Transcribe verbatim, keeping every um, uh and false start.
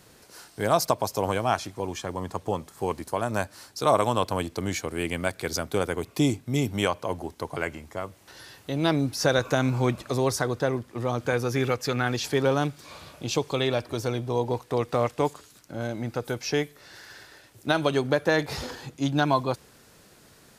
Én azt tapasztalom, hogy a másik valóságban, mintha pont fordítva lenne. Szóval arra gondoltam, hogy itt a műsor végén megkérdezem tőletek, hogy ti mi miatt aggódtok a leginkább? Én nem szeretem, hogy az országot eluralta ez az irracionális félelem. Én sokkal életközelibb dolgoktól tartok, mint a többség. Nem vagyok beteg, így nem aggaszt.